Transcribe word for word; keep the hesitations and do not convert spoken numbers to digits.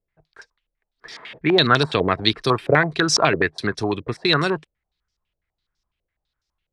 Vi enades om att Viktor Frankls arbetsmetod på senare